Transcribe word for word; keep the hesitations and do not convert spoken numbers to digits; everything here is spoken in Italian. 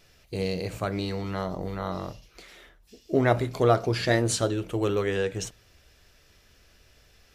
e, e farmi una, una, una piccola coscienza di tutto quello che, che sta